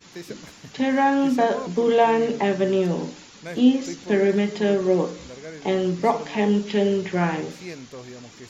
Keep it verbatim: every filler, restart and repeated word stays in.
Terang Bulan Avenue, East Perimeter Road, and Brockhampton Drive.